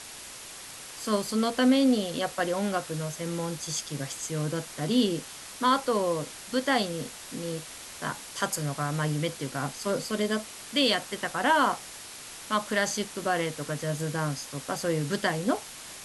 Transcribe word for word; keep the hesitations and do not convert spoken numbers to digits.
そう、そのためにやっぱり音楽の専門知識が必要だったり、まあ、あと舞台にた立つのがまあ夢っていうか、そ、それだでやってたから、まあ、クラシックバレエとかジャズダンスとかそういう舞台の